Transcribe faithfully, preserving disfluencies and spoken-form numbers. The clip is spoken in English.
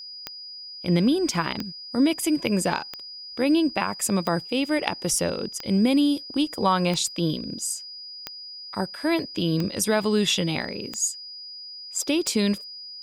In the meantime, we're mixing things up, bringing back some of our favorite episodes in many week-longish themes. Our current theme is revolutionaries. Stay tuned